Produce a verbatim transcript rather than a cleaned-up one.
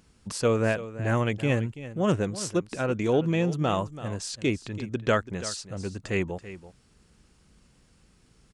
so that, so that now and again, now and again one of them one slipped out of the old man's mouth and escaped into the darkness under the table.